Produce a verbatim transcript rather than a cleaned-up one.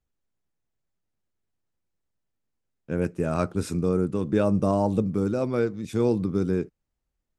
Evet ya, haklısın, doğru. Do- Bir an dağıldım böyle ama bir şey oldu böyle.